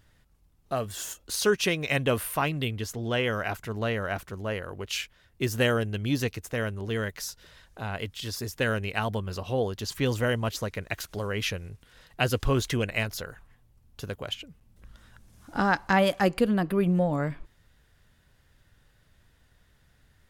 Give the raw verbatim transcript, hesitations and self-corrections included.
of searching and of finding just layer after layer after layer, which is there in the music, it's there in the lyrics, uh, it just is there in the album as a whole. It just feels very much like an exploration as opposed to an answer to the question. Uh, I, I couldn't agree more.